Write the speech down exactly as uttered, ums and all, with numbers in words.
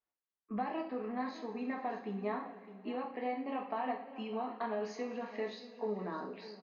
Va retornar sovint a Perpinyà i va prendre part activa en els seus afers comunals.